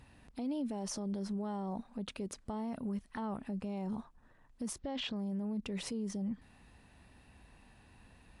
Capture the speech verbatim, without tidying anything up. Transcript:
Any vessel does well which gets by it without a gale, especially in the winter season.